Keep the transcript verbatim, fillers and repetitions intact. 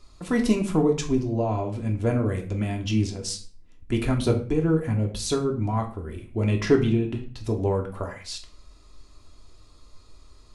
Everything for which we love and venerate the man Jesus becomes a bitter and absurd mockery when attributed to the Lord Christ.